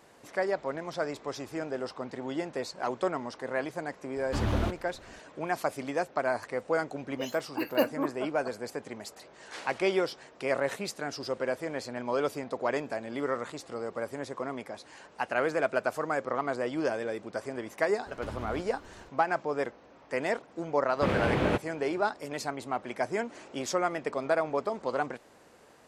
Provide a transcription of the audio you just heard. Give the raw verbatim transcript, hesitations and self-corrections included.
En Vizcaya ponemos a disposición de los contribuyentes autónomos que realizan actividades económicas una facilidad para que puedan cumplimentar sus declaraciones de I V A desde este trimestre. Aquellos que registran sus operaciones en el modelo ciento cuarenta, en el libro registro de operaciones económicas, a través de la plataforma de programas de ayuda de la Diputación de Vizcaya, la plataforma Villa, van a poder tener un borrador de la declaración de I V A en esa misma aplicación y solamente con dar a un botón podrán presentar.